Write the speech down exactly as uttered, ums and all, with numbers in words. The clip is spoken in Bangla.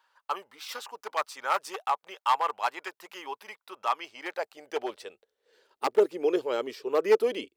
আমি বিশ্বাস করতে পারছি না যে আপনি আমার বাজেটের থেকে এই অতিরিক্ত দামি হীরেটা কিনতে বলছেন। আপনার কি মনে হয় আমি সোনা দিয়ে তৈরি?